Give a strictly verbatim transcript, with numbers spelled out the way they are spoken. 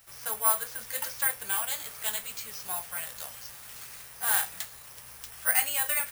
So while this is good to start them out in, it's going to be too small for an adult. Um, for any other information,